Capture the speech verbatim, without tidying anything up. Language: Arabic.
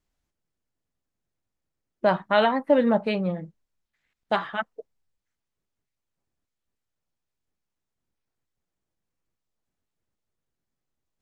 صح، على حسب المكان يعني. صح.